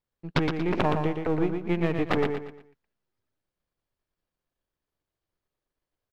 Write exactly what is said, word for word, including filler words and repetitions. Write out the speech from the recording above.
quickly found it to be inadequate.